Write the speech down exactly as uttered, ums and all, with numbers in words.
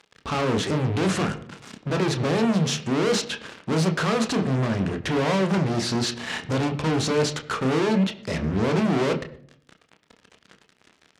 powers indifferent. But his bandaged wrist was a constant reminder to all the nieces that he possessed courage and what he would.